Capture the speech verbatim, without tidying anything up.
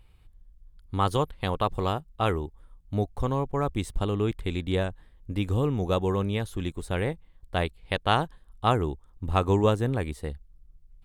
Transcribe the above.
মাজত সেওঁতা ফলা আৰু মুখখনৰ পৰা পিছফাললৈ ঠেলি দিয়া দীঘল মুগা বৰণীয়া চুলিকোছাৰে তাইক শেঁতা আৰু ভাগৰুৱা যেন লাগিছে।